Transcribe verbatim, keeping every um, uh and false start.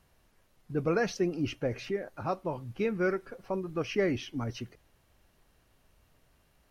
De belistinginspeksje hat noch gjin wurk fan de dossiers meitsje krien.